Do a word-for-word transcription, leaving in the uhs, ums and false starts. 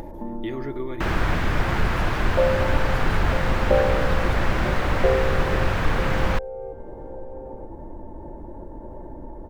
Я уже говорил.